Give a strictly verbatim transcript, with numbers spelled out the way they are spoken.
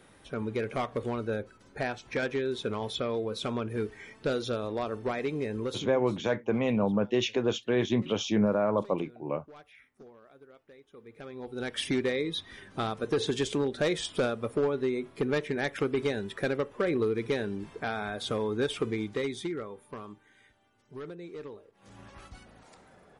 So we get to talk with one of the past judges and also with someone who does a lot of writing and listens. Es veu exactament el mateix que després impressionarà a la pel·lícula. Other updates will be coming over the next few days, uh, but this is just a little taste uh, before the convention actually begins, kind of a prelude again. Uh, so this will be day zero from Rimini, Italy.